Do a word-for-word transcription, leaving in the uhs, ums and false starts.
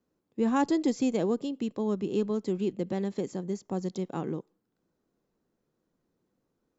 we are heartened to see that working people will be able to reap the benefits of this positive outlook